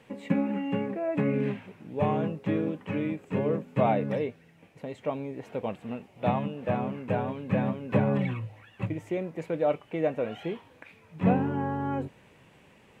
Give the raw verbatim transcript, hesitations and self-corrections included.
One, two, three, four, five है यसमा strong music यस्तो गर्छु म down down down down down फेरि सेम त्यसपछि अर्को के जान्छ भनेपछि